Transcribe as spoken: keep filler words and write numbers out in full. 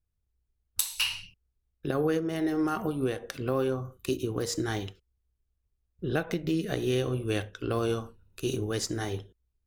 Lawe mene ma oywek loyo ki i West Nile? Lucky D aye oywek loyo ki i West Nile.